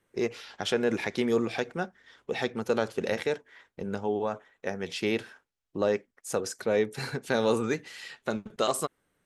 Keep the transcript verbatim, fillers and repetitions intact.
ايه، عشان الحكيم يقول له حكمة، والحكمة طلعت في الآخر إن هو اعمل شير، لايك، سبسكرايب. فاهم قصدي؟ فأنت أصلا